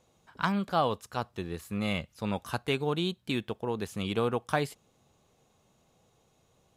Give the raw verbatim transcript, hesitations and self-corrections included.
アンカーを使ってですね、そのカテゴリーっていうところをですね、いろいろ解析